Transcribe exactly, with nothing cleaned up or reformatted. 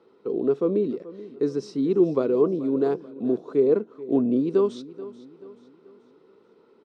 una familia, es decir, un varón y una mujer unidos